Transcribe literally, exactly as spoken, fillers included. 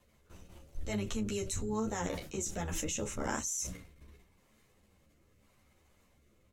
then it can be a tool that is beneficial for us.